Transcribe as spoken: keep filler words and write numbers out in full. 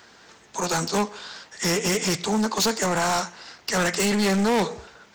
Por lo tanto, eh, eh, esto es una cosa que habrá que, habrá que ir viendo